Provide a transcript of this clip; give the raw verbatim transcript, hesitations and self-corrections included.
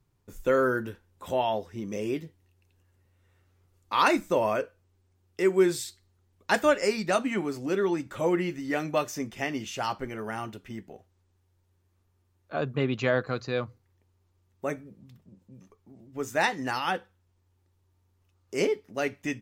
the third call he made. I thought it was, I thought A E W was literally Cody, the Young Bucks, and Kenny shopping it around to people. Uh, maybe Jericho too. Like, was that not it? Like, did